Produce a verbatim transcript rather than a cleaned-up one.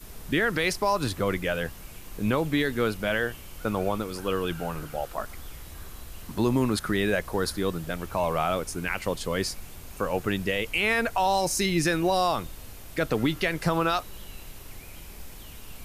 Beer and baseball just go together. And no beer goes better than the one that was literally born in the ballpark. Blue Moon was created at Coors Field in Denver, Colorado. It's the natural choice for opening day and all season long. Got the weekend coming up.